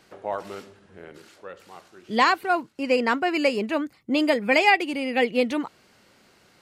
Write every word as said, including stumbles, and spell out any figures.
Lavrov இதை நம்பவில்லை என்றும் நீங்கள் விளையாடுகிறீர்கள் என்றும்